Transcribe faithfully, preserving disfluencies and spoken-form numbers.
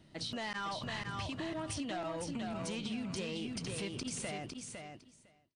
Now, now people want to know, did you date fifty cent?